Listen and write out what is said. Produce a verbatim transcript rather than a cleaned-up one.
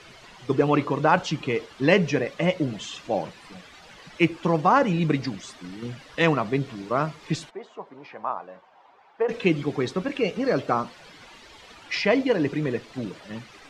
dobbiamo ricordarci che leggere è uno sforzo e trovare i libri giusti è un'avventura che spesso finisce male. Perché dico questo? Perché in realtà scegliere le prime letture